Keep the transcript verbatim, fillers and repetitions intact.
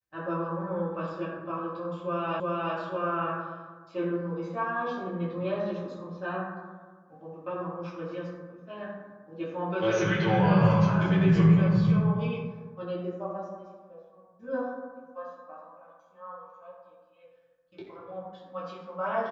Ah bah, vraiment, on passe la plupart du temps soit soit soit c'est le nourrissage, c'est le nettoyage, des choses comme ça. Donc on peut pas vraiment choisir ce qu'on peut faire. Donc des fois, on peut se Ouais, c'est plutôt retrouver un face truc de face à des bénévole, quoi. situations oui, on est des fois face à des situations dures. Des fois, c'est par exemple un chien ou un chat qui est qui est qui est vraiment moitié sauvage.